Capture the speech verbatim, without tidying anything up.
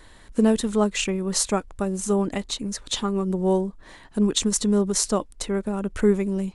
The note of luxury was struck by the Zorn etchings which hung on the wall, and which Mister Milburgh stopped to regard approvingly.